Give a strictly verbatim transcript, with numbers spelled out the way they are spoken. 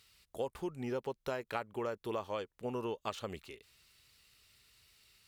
কঠোর নিরাপত্তায় কাঠগড়ায় তোলা হয় পনেরো আসামিকে।